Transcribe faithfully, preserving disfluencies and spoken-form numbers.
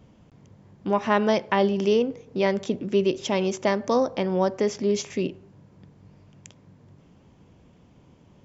Mohamed Ali Lane Yan Kit Village Chinese Temple and Woltersluis Street